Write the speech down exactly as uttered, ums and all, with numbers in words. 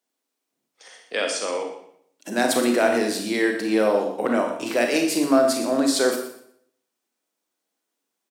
Yeah, so... And that's when he got his year deal. Or no, he got eighteen months. He only served